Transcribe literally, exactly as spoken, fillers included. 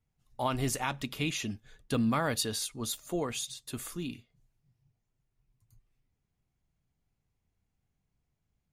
On his abdication, Demaratus was forced to flee.